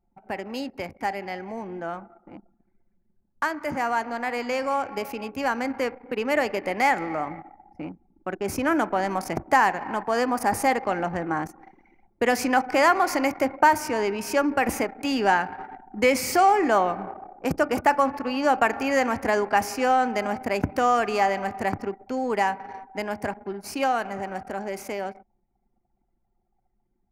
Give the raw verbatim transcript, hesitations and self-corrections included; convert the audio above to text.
nos permite estar en el mundo, ¿sí? Antes de abandonar el ego, definitivamente primero hay que tenerlo, ¿sí? Porque si no, no podemos estar, no podemos hacer con los demás. Pero si nos quedamos en este espacio de visión perceptiva, de solo esto que está construido a partir de nuestra educación, de nuestra historia, de nuestra estructura, de nuestras pulsiones, de nuestros deseos,